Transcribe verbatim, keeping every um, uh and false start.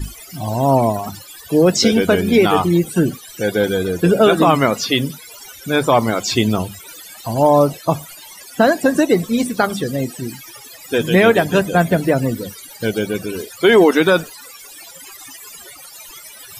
哦，国青分裂的第一次。对对对 对, 对，就是那时候还没有亲，那时候还没有亲哦。哦哦，反正陈水扁第一次当选那一次，对 对, 对, 对, 对，没有两颗子弹掉掉那个。对对对对对，所以我觉得